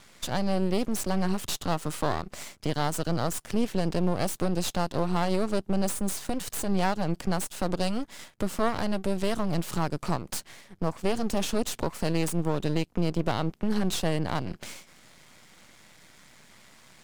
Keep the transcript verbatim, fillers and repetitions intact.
eine lebenslange Haftstrafe vor. Die Raserin aus Cleveland im U S-Bundesstaat Ohio wird mindestens fünfzehn Jahre im Knast verbringen, bevor eine Bewährung in Frage kommt. Noch während der Schuldspruch verlesen wurde, legten ihr die Beamten Handschellen an.